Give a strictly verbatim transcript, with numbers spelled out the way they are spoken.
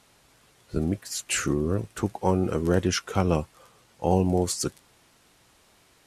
The mixture took on a reddish color, almost the